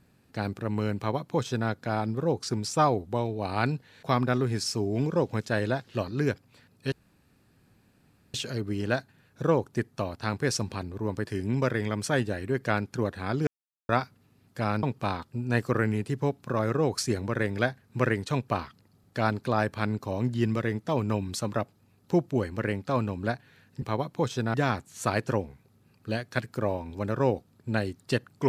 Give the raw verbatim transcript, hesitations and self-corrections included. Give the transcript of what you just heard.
การประเมินภาวะโภชนาการโรคซึมเศร้าเบาหวานความดันโลหิตสูงโรคหัวใจและหลอดเลือด เอช ไอ วี และโรคติดต่อทางเพศสัมพันธ์รวมไปถึงมะเร็งลำไส้ใหญ่ด้วยการตรวจหาเลือดระการช่องปากในกรณีที่พบรอยโรคเสี่ยงมะเร็งและมะเร็งช่องปากการกลายพันธุ์ของยีนมะเร็งเต้านมสำหรับผู้ป่วยมะเร็งเต้านมและภาวะโภชนาญาติสายตรงและคัดกรองวัณโรคในเจ็ดกลุ่ม